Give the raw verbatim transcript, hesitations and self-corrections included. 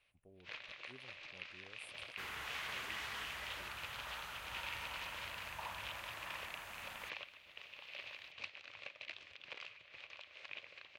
board ever, my dearest.